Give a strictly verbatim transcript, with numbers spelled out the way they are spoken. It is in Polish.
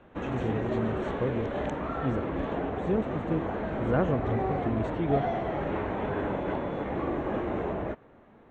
na wschodzie i zachodzie. W związku z tym zarząd transportu miejskiego